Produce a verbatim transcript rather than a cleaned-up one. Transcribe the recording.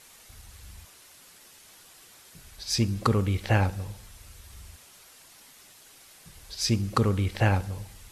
sincronizado, sincronizado.